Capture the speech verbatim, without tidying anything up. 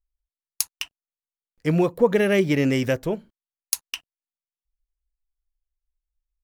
Imwe kuongerera igĩrĩ nĩ ithatũ.